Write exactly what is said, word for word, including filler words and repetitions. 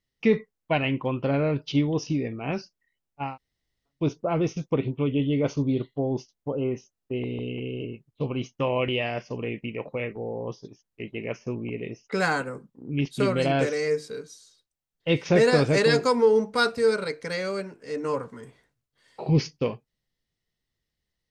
que para encontrar archivos y demás, ah, pues a veces, por ejemplo, yo llegué a subir posts po- este, sobre historias, sobre videojuegos, este, llegué a subir este, Claro, mis sobre primeras... intereses. Exacto, o Era, sea, era como como un patio de recreo en- enorme. justo.